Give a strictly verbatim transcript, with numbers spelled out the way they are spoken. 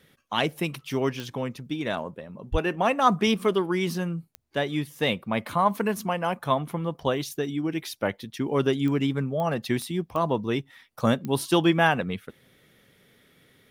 I think Georgia's going to beat Alabama, but it might not be for the reason that you think. My confidence might not come from the place that you would expect it to or that you would even want it to. So you probably, Clint, will still be mad at me for that.